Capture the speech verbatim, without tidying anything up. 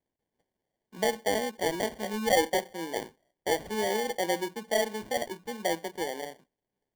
Bertan, kanal saria aipatzen da, eta azidoen edo bizitza erditza ikus daitekeela.